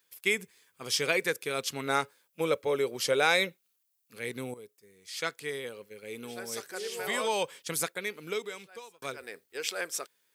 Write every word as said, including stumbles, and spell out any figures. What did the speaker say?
תפקיד, אבל שראית את קריית שמונה מול הפועל ירושלים, ראינו את שקר, וראינו את שבירו, שהם שחקנים, הם לא היו ביום טוב, אבל... יש להם שחקנים.